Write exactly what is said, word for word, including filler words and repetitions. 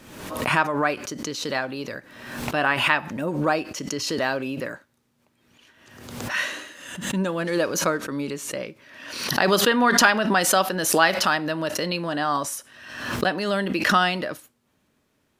have a right to dish it out either. But I have no right to dish it out either. No wonder that was hard for me to say. I will spend more time with myself in this lifetime than with anyone else. Let me learn to be kind of